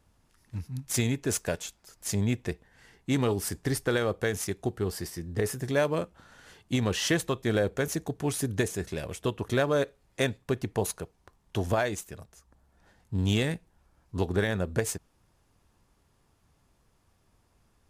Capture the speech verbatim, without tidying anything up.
Mm-hmm. Цените скачат. Цените. Имал си триста лева пенсия, купил си си десет хляба, имаш шестстотин лева пенсия, купуваш си десет хляба, защото хляба е ен пъти по-скъп. Това е истината. Ние, благодарение на БСП,